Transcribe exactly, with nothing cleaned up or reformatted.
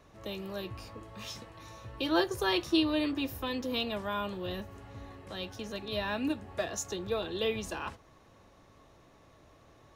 thing. Like, he looks like he wouldn't be fun to hang around with. Like, he's like, yeah, I'm the best and you're a loser.